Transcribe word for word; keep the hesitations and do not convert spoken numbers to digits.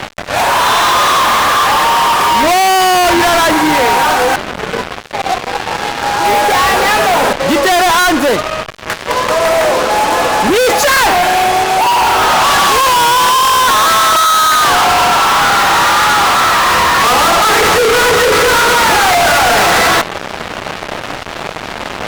gitere hanze nice